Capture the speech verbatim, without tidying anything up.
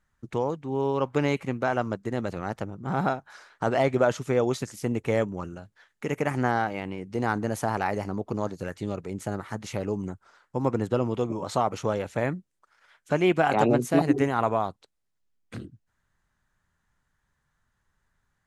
وتقعد وربنا يكرم بقى لما الدنيا ما تبقى معايا تمام. هبقى اجي بقى اشوف هي وصلت لسن كام ولا. كده كده احنا يعني الدنيا عندنا سهله عادي، احنا ممكن نقعد ثلاثين و40 سنه ما حدش هيلومنا. هما بالنسبه لهم الموضوع بيبقى صعب شويه، فاهم؟ فليه بقى؟ طب ما يعني نسهل الدنيا على بعض.